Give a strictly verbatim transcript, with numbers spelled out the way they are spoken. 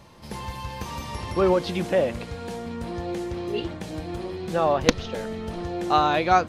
Wait, what did you pick? Me? No, hipster. Uh, I got